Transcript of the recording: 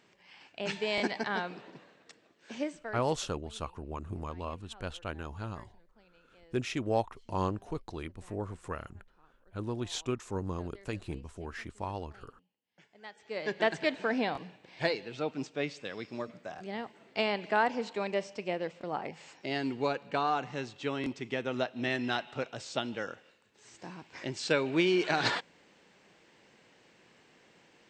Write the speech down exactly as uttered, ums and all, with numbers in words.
And then um, his version... I also will succor one whom I love as best I know how. Then she walked on quickly before her friend, and Lily stood for a moment thinking before she followed her. And that's good. That's good for him. Hey, there's open space there. We can work with that. You know, and God has joined us together for life. And what God has joined together, let men not put asunder. Stop. And so we... Uh,